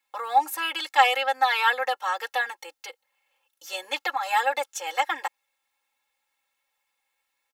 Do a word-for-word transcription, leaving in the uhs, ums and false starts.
Wrong സൈഡിൽ കയറി വന്ന അയാളുടെ ഭാഗത്താണ് തെറ്റ്. എന്നിട്ടും അയാളുടെ ചെല കണ്ട